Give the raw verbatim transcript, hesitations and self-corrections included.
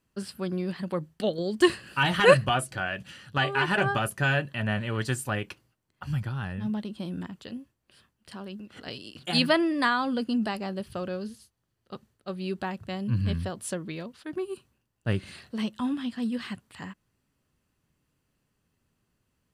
was when you had, were bold. I had a buzz cut. Like, oh I had God. a buzz cut, and then it was just like, oh my God. Nobody can imagine. I'm telling, like, and even now, looking back at the photos of, of you back then, mm-hmm. it felt surreal for me. Like, like, oh my God, you had that.